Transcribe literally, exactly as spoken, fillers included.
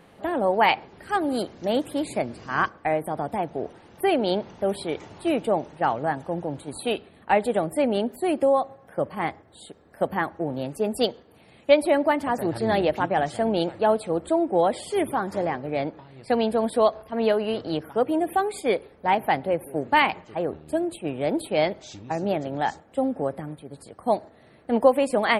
大楼外抗议媒体审查而遭到逮捕，罪名都是聚众扰乱公共秩序，而这种罪名最多可判可判五年监禁。人权观察组织呢也发表了声明，要求中国释放这两个人。声明中说，他们由于以和平的方式来反对腐败，还有争取人权，而面临了中国当局的指控。那么郭飞雄案